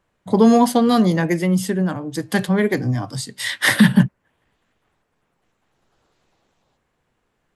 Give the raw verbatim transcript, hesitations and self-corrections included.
子供がそんなに投げ銭するなら絶対止めるけどね、私。